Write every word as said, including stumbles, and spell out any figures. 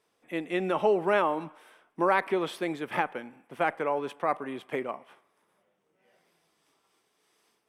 In, in the whole realm, miraculous things have happened. The fact that all this property is paid off.